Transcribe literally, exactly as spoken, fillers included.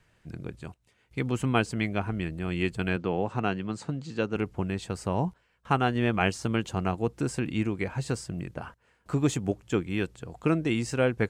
있는 거죠. 이게 무슨 말씀인가 하면요. 예전에도 하나님은 선지자들을 보내셔서 하나님의 말씀을 전하고 뜻을 이루게 하셨습니다. 그것이 목적이었죠. 그런데 이스라엘 백성